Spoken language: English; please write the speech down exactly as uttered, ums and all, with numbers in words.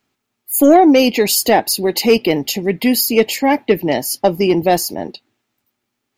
Four major steps were taken to reduce the attractiveness of the investment.